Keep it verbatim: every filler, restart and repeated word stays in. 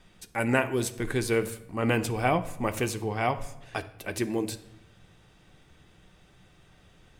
And that was because of my mental health, my physical health. I, I didn't want to